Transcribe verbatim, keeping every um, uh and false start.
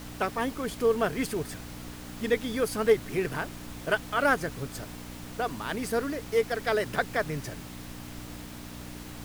तपाईको स्टोरमा रिस उठ्छ किनकि यो सधैँ भिडभाड र अराजक हुन्छ र मानिसहरूले एकअर्कालाई धक्का दिन्छन्।